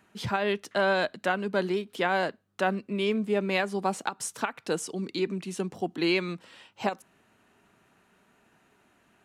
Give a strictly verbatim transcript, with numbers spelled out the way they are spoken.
ich halt äh, dann überlegt, ja, dann nehmen wir mehr so was Abstraktes, um eben diesem Problem Herz